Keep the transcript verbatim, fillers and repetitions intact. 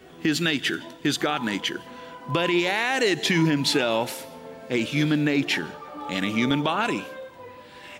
his nature, his God nature. But he added to himself a human nature and a human body.